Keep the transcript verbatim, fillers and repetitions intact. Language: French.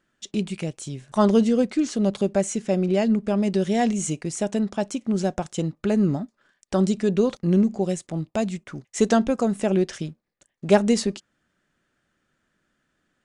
éducative. Prendre du recul sur notre passé familial nous permet de réaliser que certaines pratiques nous appartiennent pleinement, tandis que d'autres ne nous correspondent pas du tout. C'est un peu comme faire le tri. Garder ce qui